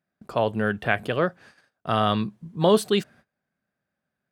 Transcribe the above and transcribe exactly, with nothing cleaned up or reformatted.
called Nerdtacular. Um, mostly